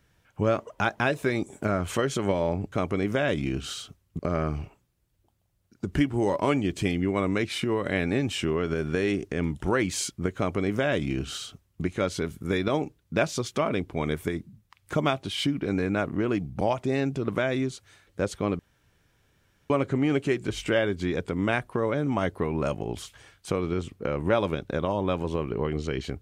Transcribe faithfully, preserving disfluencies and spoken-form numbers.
Well, I, I think, uh, first of all, company values. Uh, the people who are on your team, you want to make sure and ensure that they embrace the company values. Because if they don't, that's the starting point. If they come out to shoot and they're not really bought into the values, that's going to want to communicate the strategy at the macro and micro levels so that it's uh, relevant at all levels of the organization.